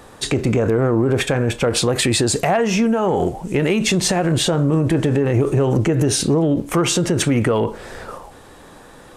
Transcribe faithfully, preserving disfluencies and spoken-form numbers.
get together, Rudolf Steiner starts the lecture. He says, as you know, in ancient Saturn, Sun, Moon, da, da, da, he'll, he'll give this little first sentence where you go,